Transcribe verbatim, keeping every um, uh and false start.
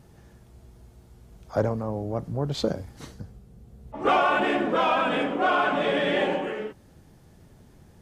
I don't know what more to say. Running, running, running.